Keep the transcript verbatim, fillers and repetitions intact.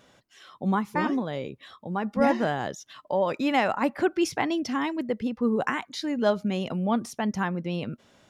or my family right. or my brothers, yeah. or, you know, I could be spending time with the people who actually love me and want to spend time with me and